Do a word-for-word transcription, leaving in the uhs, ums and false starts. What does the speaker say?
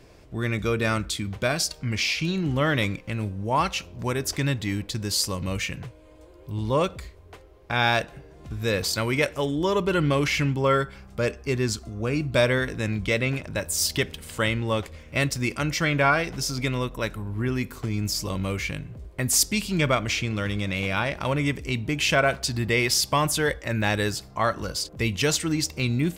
We're gonna go down to best machine learning and watch what it's gonna do to this slow motion. Look at this. Now we get a little bit of motion blur, but it is way better than getting that skipped frame look. And to the untrained eye, this is gonna look like really clean slow motion. And speaking about machine learning and A I, I wanna give a big shout out to today's sponsor, and that is Artlist. They just released a new